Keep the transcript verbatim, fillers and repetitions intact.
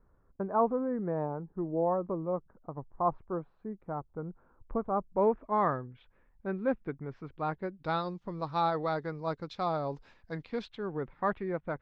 An elderly man, who wore the look of a prosperous sea captain, put up both arms and lifted Missus Blackett down from the high wagon like a child, and kissed her with hearty affection.